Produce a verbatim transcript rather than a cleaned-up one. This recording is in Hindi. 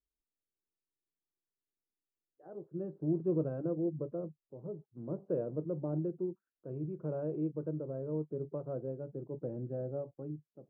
यार उसमें सूट जो बनाया ना वो बता, बहुत मस्त है यार। मतलब मान ले तू कहीं भी खड़ा है, एक बटन दबाएगा वो तेरे पास आ जाएगा, तेरे को पहन जाएगा भाई, सब